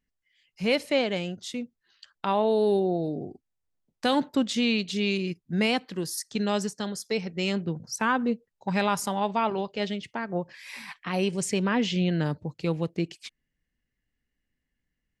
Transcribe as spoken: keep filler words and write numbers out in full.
referente ao tanto de, de metros que nós estamos perdendo, sabe? Com relação ao valor que a gente pagou. Aí você imagina, porque eu vou ter que